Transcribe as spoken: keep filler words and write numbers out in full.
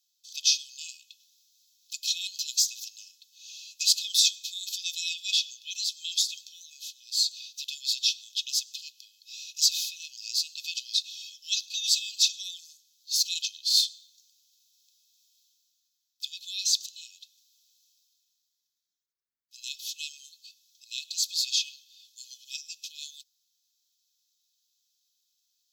the true need, the context of the need. This comes through prayerful evaluation of what is most important for us to do as a church, as a people, as a family, as individuals. What goes onto our schedules? Do we grasp the need? In that framework, in that disposition, we will rightly prioritize.